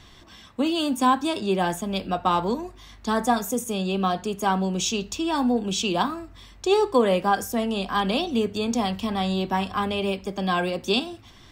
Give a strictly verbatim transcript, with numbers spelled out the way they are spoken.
ဝိဟင်ကြားပြက်ရည်တာစနစ်မပါဘူး။ဒါကြောင့်စစ်စင်ရေးမှာတိကျမှုမရှိထိရောက်မှုမရှိတာ။တရုတ်ကိုယ်တိုင်ကစွဲငင်အားနဲ့လေပြင်းထန်ခံနိုင်ရေးပိုင်းအားနည်းတဲ့ပြဿနာတွေအပြင်